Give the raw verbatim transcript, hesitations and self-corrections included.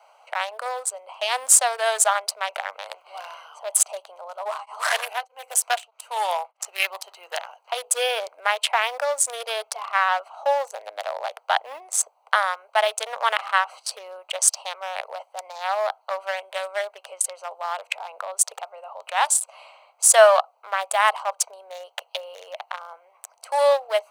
triangles and hand sew those onto my garment. Wow. So it's taking a little while. And you had to make a special tool to be able to do that. I did. My triangles needed to have holes in the middle, like buttons, um, but I didn't want to have to just hammer it with a nail over and over because there's a lot of triangles to cover the whole dress. So my dad helped me make a um, tool with